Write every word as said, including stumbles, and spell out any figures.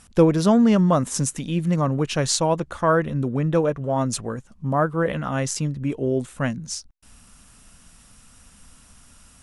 Though it is only a month since the evening on which I saw the card in the window at Wandsworth, Margaret and I seem to be old friends.